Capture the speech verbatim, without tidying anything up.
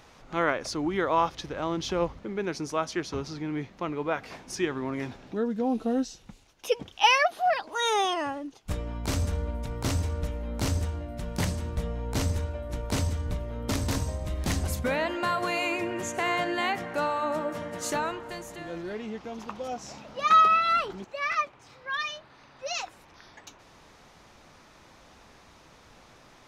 All right, so we are off to the Ellen show. Haven't been there since last year, so this is gonna be fun to go back and see everyone again. Where are we going, Cars? To Airport Land. I spread my wings and let go. Something still. You guys ready? Here comes the bus. Yay! Dad, try this.